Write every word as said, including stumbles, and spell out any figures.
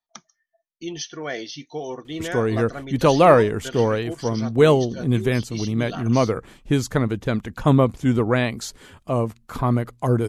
story here. You tell Larry your story from well in advance of when he met your mother, his kind of attempt to come up through the ranks of comic artists.